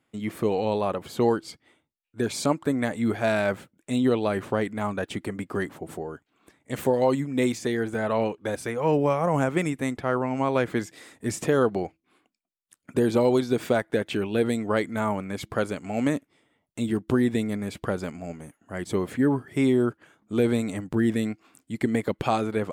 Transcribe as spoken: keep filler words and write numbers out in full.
and you feel all out of sorts, there's something that you have in your life right now that you can be grateful for. And for all you naysayers that all that say, oh, well, I don't have anything, Tyrone, my life is is terrible. There's always the fact that you're living right now in this present moment and you're breathing in this present moment, right? So if you're here living and breathing, you can make a positive